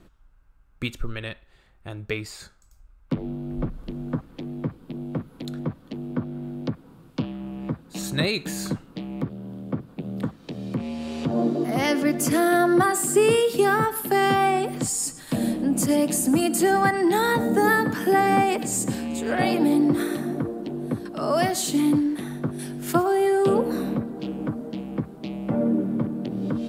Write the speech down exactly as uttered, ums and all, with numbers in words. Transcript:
beats per minute and bass. Snakes. Every time I see your face, it takes me to another place, dreaming, wishing for you.